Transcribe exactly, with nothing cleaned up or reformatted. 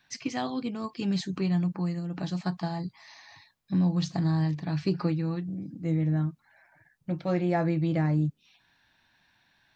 Es que es algo que no, que me supera, no puedo, lo paso fatal. No me gusta nada el tráfico, yo de verdad no podría vivir ahí.